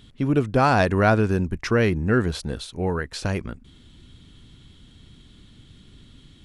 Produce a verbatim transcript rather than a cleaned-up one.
He would have died rather than betray nervousness or excitement.